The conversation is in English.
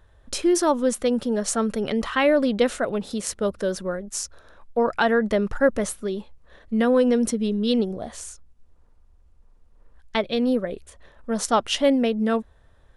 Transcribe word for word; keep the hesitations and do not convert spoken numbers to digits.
Tuzov was thinking of something entirely different when he spoke those words, or uttered them purposely, knowing them to be meaningless. At any rate, Rostopchin made no